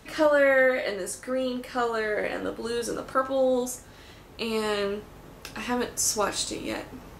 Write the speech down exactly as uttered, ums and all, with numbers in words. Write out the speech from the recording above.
color and this green color and the blues and the purples, and I haven't swatched it yet.